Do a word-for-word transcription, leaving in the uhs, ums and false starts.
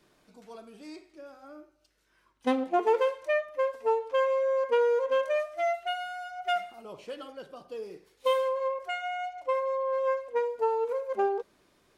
Du coup pour la musique. Hein. Alors, chaîne anglaise partez.